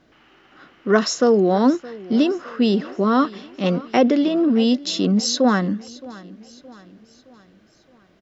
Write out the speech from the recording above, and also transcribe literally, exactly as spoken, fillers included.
Russel Wong, Lim Hwee Hua, and Adelene Wee Chin Suan.